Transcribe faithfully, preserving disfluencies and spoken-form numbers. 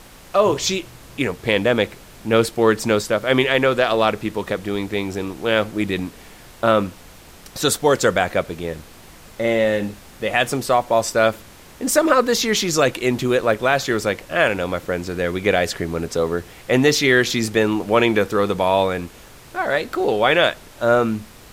oh, she, you know, pandemic, no sports, no stuff. I mean, I know that a lot of people kept doing things, and, well, we didn't. Um, so sports are back up again. And they had some softball stuff. And somehow this year she's, like, into it. Like, last year was like, I don't know, my friends are there. We get ice cream when it's over. And this year she's been wanting to throw the ball, and, all right, cool, why not? Um,